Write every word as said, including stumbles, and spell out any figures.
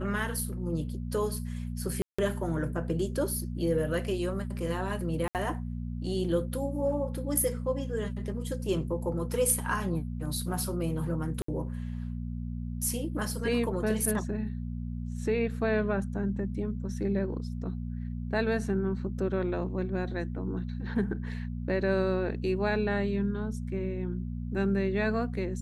armar sus muñequitos, sus figuras con los papelitos, y de verdad que yo me quedaba admirada, y lo tuvo, tuvo ese hobby durante mucho tiempo, como tres años más o menos lo mantuvo, ¿sí? Más o menos Sí, como pues tres años. ese, sí, fue bastante tiempo, sí le gustó. Tal vez en un futuro lo vuelva a retomar. Pero igual hay unos que donde yo hago que